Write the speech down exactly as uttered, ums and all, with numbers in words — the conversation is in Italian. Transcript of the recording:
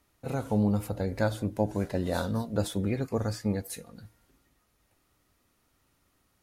La guerra come una fatalità sul popolo italiano, da subire con rassegnazione.